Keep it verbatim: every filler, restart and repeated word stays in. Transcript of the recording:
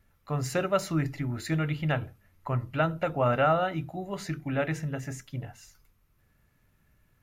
Conserva su distribución original, con planta cuadrada y cubos circulares en las esquinas.